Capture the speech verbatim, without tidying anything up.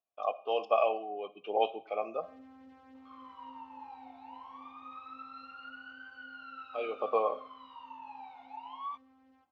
ابطال بقى وبطولات والكلام ده. ايوه فط...